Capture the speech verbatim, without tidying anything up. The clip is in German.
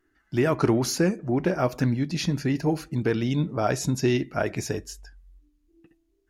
Lea Grosse wurde auf dem Jüdischen Friedhof in Berlin-Weißensee beigesetzt.